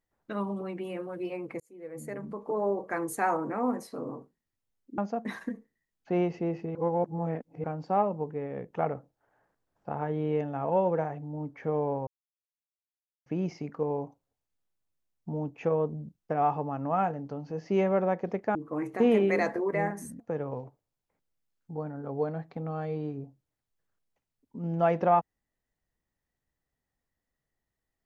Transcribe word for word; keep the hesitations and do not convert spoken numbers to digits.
No, muy bien, muy bien, que sí, debe ser un poco cansado, ¿no? Eso. ¿Cansa? Sí, sí, sí, un poco muy cansado porque, claro, estás allí en la obra, hay mucho físico, mucho trabajo manual, entonces sí es verdad que te cansa. Y con estas Sí, temperaturas, mm, pero bueno, lo bueno es que no hay, no hay trabajo